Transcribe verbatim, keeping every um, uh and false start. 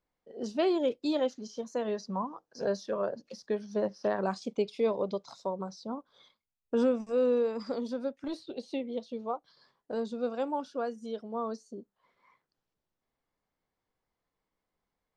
Je vais y ré y réfléchir sérieusement, heu, sur, heu, est-ce que je vais faire l'architecture ou d'autres formations. Je veux je veux plus su subir, tu vois? Heu, je veux vraiment choisir moi aussi.